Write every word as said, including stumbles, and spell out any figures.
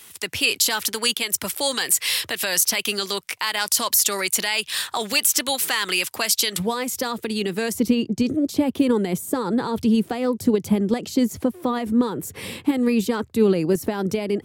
the pitch after the weekend's performance. But first, taking a look at our top story today, a Whitstable family have questioned why staff at a university didn't check in on their son after he failed to attend lectures for five months. Henry Jacques Dooley was found dead in